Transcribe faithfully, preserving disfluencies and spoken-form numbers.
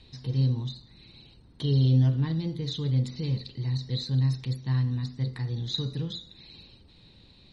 Queremos que normalmente suelen ser las personas que están más cerca de nosotros,